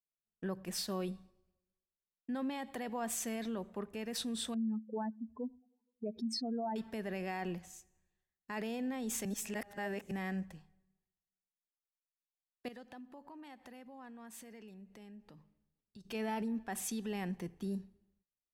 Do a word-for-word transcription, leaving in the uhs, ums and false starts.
lo que soy. No me atrevo a hacerlo porque eres un sueño acuático y aquí solo hay pedregales, arena y ceniza dejante. Pero tampoco me atrevo a no hacer el intento y quedar impasible ante ti.